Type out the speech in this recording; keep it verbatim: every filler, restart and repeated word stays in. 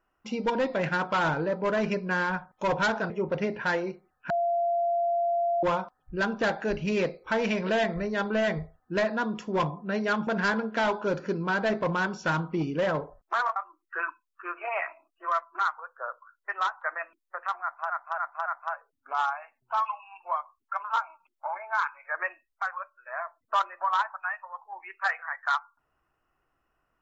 ที่บ่ได้ไปหาป่าและบ่ได้เฮ็ดนาก็พากันอยู่ประเทศไทยหลังจากเกิดเหตุภัยแห้งแล้งในยามแล้งและน้ำท่วมในยามปัญหาดังกล่าวเกิดขึ้นมาได้ประมาณสามปีแล้วมันคือคือแห้งที่ว่าหน้าเพิ่นเกิดเป็นรักก็แม่นไปทำงานทางทางทางทางหลายทางนุ่มพวกกำลังของงานนี่ก็แม่นไปเบิดแล้วตอนนี้บ่หลายปานใดเพราะว่าโควิดไทยหายกลับ